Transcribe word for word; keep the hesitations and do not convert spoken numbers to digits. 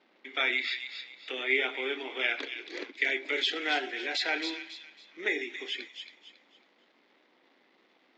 En mi país todavía podemos ver que hay personal de la salud, médicos y